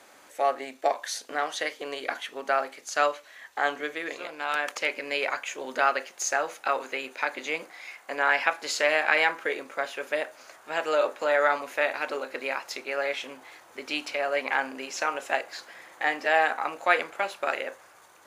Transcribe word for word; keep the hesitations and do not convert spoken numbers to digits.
for the box. Now taking the actual Dalek itself and reviewing so it. Now I've taken the actual Dalek itself out of the packaging, and I have to say I am pretty impressed with it. I've had a little play around with it, had a look at the articulation, the detailing and the sound effects, and uh, I'm quite impressed by it.